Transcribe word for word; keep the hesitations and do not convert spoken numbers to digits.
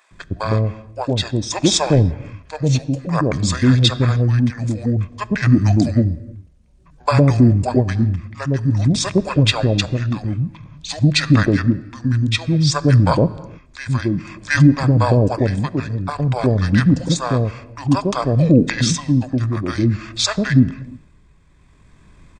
ba. Quảng trường Dốc Sỏi, thông số cũng đạt đường dây hai trăm hai mươi ki-lô-vôn cấp điện nội vùng. Ba Đồn Quảng Bình là đường nút rất quan trọng trong hệ thống, giúp truyền tải điện từ miền Trung ra miền Bắc. Vì vậy, việc đảm bảo quản lý vận hành an toàn lưới điện quốc gia được các cán bộ kỹ sư công nhân ở đây xác định